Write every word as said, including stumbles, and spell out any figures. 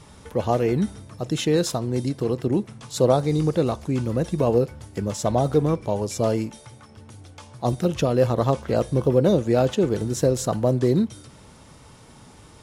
ප්‍රහාරයෙන් අතිශය සංවේදී තොරතුරු සොරා ගැනීමට ලක්වී නොමැති බව එම සමාගම පවසයි. අන්තර්ජාලය හරහා ක්‍රියාත්මක වන ව්‍යාජ වෙළඳසැල් සම්බන්ධයෙන්